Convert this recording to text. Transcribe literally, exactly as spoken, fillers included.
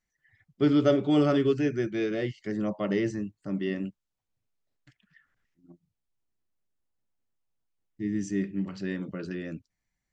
Pues lo- también como los amigos de, de, de Drake casi no aparecen también. Sí, sí, sí, me parece bien, me parece bien.